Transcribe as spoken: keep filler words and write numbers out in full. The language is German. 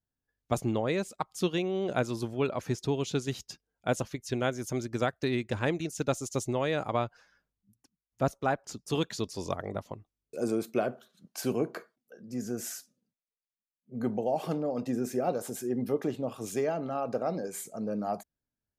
was Neues abzuringen, also sowohl auf historische Sicht als auch fiktional. Jetzt haben Sie gesagt, die Geheimdienste, das ist das Neue, aber was bleibt zurück sozusagen davon? Also es bleibt zurück dieses Gebrochene und dieses, ja, dass es eben wirklich noch sehr nah dran ist an der Nazi.